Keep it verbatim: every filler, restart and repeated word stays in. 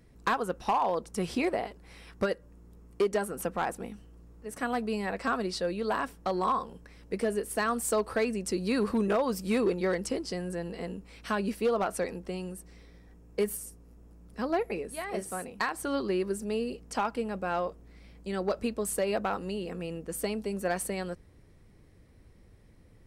I was appalled to hear that, but it doesn't surprise me. It's kind of like being at a comedy show. You laugh along because it sounds so crazy to you, who knows you and your intentions and, and how you feel about certain things. It's hilarious. Yes. It's funny. Absolutely. It was me talking about, you know, what people say about me. I mean, the same things that I say on the